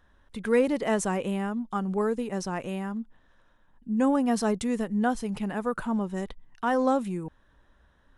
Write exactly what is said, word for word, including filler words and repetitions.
Degraded as I am, unworthy as I am, knowing as I do that nothing can ever come of it, I love you.